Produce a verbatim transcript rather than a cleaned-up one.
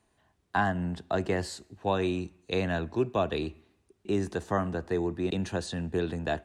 And I guess why A and L Goodbody is the firm that they would be interested in building that